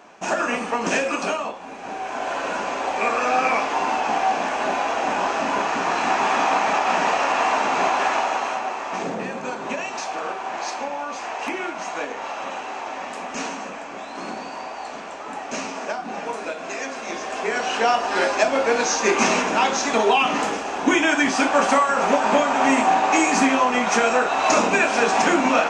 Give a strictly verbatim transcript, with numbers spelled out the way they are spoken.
Turning from head to toe. And the gangster scores huge there. That was one of the nastiest calf shots you're ever going to see. I've seen a lot. We knew these superstars weren't going to be easy on each other, but this is too much.